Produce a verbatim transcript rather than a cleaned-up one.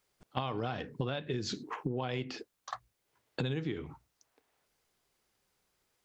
All right. Well, that is quite an interview.